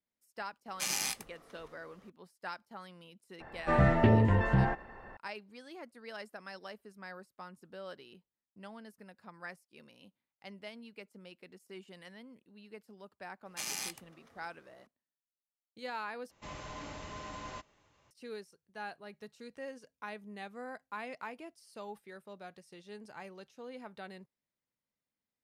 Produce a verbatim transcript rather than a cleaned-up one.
stop telling me to get sober, when people stop telling me to get out of a relationship, I really had to realize that my life is my responsibility. No one is going to come rescue me. And then you get to make a decision, and then you get to look back on that decision and be proud of it. Yeah, I was too is that like the truth is I've never I I get so fearful about decisions. I literally have done in